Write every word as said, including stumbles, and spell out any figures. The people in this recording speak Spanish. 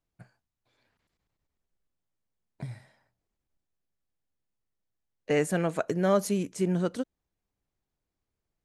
Eso no, fa- no, si, si nosotros